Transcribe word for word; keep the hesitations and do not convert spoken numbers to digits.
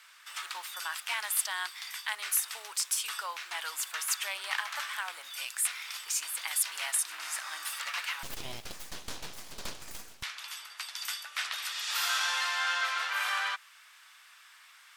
people from Afghanistan, and in sport, two gold medals for Australia at the Paralympics. This is S B S News, I'm Philippa Callaghan.